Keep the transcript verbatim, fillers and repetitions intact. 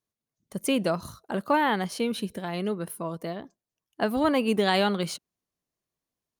תוציא דוח על כל האנשים שהתראיינו בפורטר, עברו נגיד ראיון ראשון.